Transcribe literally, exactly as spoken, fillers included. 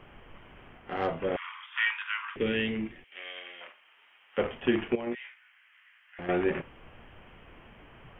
I've uh, seen everything uh, up to two twenty. Uh,